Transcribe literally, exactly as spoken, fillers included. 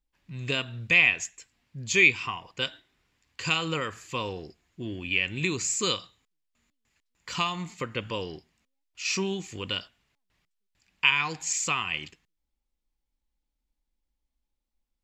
The best 最好的 colorful 五颜六色 comfortable 舒服的 outside